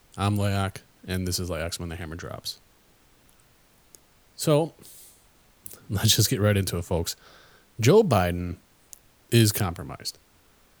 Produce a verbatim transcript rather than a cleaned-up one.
I'm Layak, and this is Layak's When the Hammer Drops. So, let's just get right into it, folks. Joe Biden is compromised.